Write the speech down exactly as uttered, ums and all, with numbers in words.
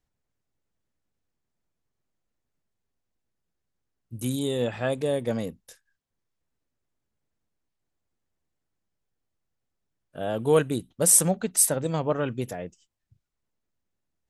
دي حاجة جماد. آه، جوه البيت بس ممكن تستخدمها بره البيت عادي.